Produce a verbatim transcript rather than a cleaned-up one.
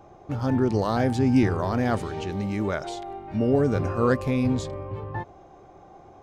one hundred lives a year on average in the U S, more than hurricanes,